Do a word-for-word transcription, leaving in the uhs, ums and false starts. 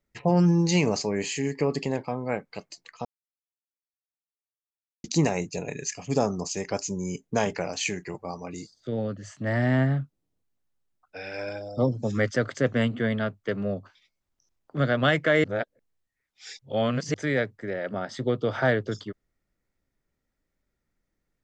日本人はそういう宗教的な考え方、かできないじゃないですか。普段の生活にないから宗教があまり。そうですね。えなんかえ、めちゃくちゃ勉強になって、もう、なんか毎回、音声通訳で、まあ仕事入るとき